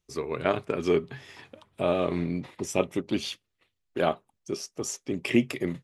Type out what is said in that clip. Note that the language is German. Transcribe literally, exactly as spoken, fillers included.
So, ja. Also, ähm, das hat wirklich, ja, das das den Krieg im